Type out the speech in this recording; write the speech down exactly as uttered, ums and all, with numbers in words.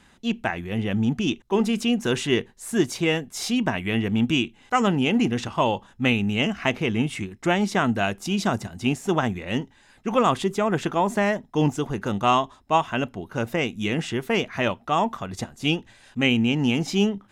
一百元人民币，公积金则是四千七百元人民币。到了年底的时候，每年还可以领取专项的绩效奖金四万元。如果老师教的是高三，工资会更高，包含了补课费、延时费，还有高考的奖金，每年年薪